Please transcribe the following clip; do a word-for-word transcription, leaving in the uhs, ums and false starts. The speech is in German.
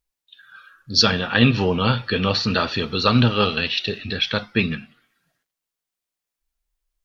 Seine Einwohner genossen dafür besondere Rechte in der Stadt Bingen.